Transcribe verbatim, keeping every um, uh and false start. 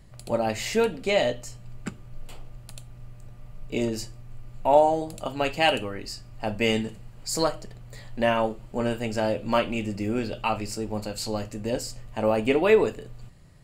what I should get is all of my categories have been selected. Now, one of the things I might need to do is, obviously, once I've selected this, how do I get away with it?